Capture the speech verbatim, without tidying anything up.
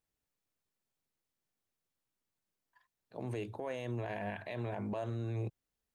Công việc của em là em làm bên